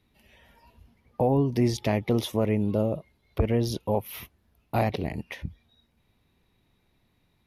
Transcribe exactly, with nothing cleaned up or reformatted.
All these titles were in the Peerage of Ireland.